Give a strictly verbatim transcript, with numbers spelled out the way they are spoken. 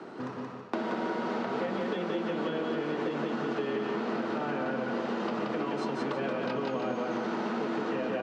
Anything they can lift, anything they can do. Uh, you can also see that in the live.